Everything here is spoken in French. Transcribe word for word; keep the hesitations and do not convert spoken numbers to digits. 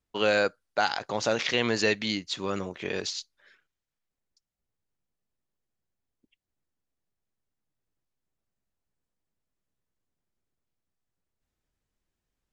pour euh, bah, consacrer mes habits, tu vois. Donc, euh, c'est-